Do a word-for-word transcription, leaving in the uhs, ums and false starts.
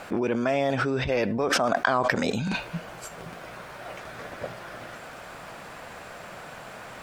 with a man who had books on alchemy.